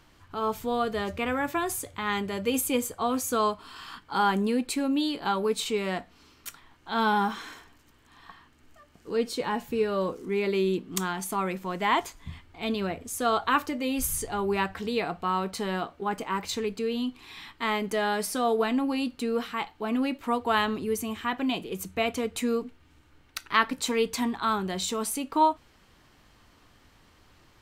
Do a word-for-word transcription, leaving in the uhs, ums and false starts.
uh, for the get reference, and uh, this is also uh, new to me, uh, which uh, uh, which I feel really uh, sorry for that. Anyway, so after this, uh, we are clear about uh, what actually doing, and uh, so when we do hi when we program using Hibernate, it's better to actually turn on the short C Q L.